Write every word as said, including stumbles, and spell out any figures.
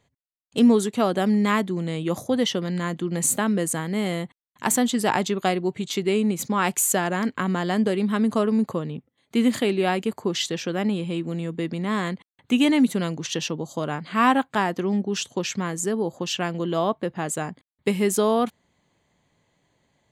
این موضوع که آدم ندونه یا خودشو به ندونستن بزنه اصلا چیز عجیب غریب و پیچیده‌ای نیست. ما اکثرا عملاً داریم همین کارو میکنیم. دیدین خیلی‌ها اگه کشته شدن یه حیوانی رو ببینن دیگه نمیتونن گوشتشو بخورن. هر قدر اون گوشت خوشمزه و خوش رنگ و لعاب بپزن به هزار